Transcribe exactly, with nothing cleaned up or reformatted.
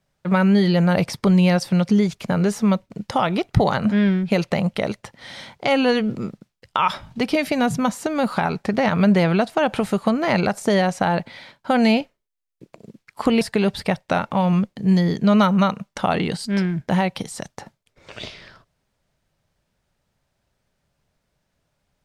man nyligen har exponerats för något liknande som har tagit på en, mm. helt enkelt. Eller, ja, det kan ju finnas massor med skäl till det, men det är väl att vara professionell, att säga så här, hörni, kollegor skulle uppskatta om ni, någon annan tar just mm. det här caset.